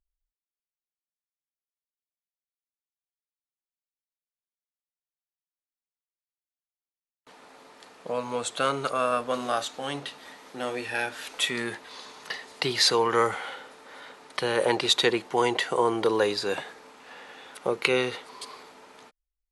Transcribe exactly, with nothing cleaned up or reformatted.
Almost done. Uh, one last point. Now we have to desolder the anti-static point on the laser. Okay.